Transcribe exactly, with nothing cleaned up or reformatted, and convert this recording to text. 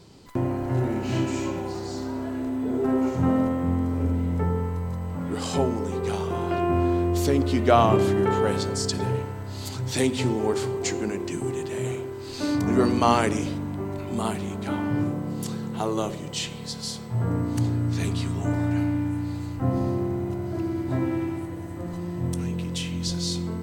You're holy, God. Thank you, God, for your presence today. Thank you, Lord, for what you're going to do today. You're mighty, mighty God. I love you, Jesus. Thank you, Lord.